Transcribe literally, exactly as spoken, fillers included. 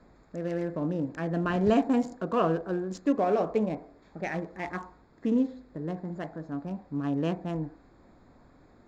Wait, wait, wait for me. I the my left hand uh, got a, a, still got a lot of thing. Eh. Okay, I I, I finish the left hand side first. Okay, my left hand.